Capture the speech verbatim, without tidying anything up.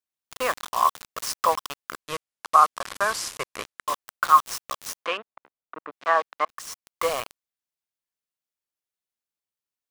Firehawk was going to hear about the first sitting of the council state to be held next day.